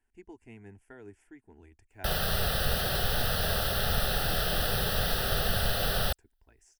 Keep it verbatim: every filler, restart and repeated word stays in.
People came in fairly frequently to catch took place.